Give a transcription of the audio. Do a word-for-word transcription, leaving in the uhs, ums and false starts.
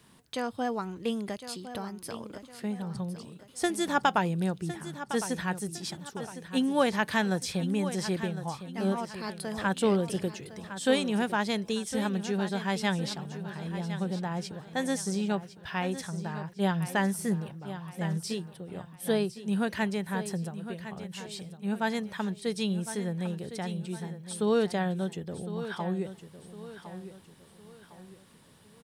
就会往另一个极端走了，非常冲击。甚至他爸爸也没有逼他，这是他自己想出来的，因为他看了前面这些变化，然后他最后他做了这个决定。所以你会发现，第一次他们聚会的时候，他像一个小男孩一样会跟大家一起玩，但这实际秀拍长达两三四年吧，两季左右，所以你会看见他成长的变化的曲线。你会发现他们最近一次的那个家庭聚餐，所有家人都觉得我们好远。